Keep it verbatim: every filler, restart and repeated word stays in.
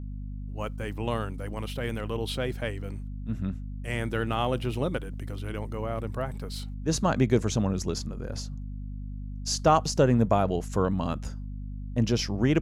what they've learned. They want to stay in their little safe haven, mm-hmm. and their knowledge is limited because they don't go out and practice. This might be good for someone who's listening to this. Stop studying the Bible for a month and just read a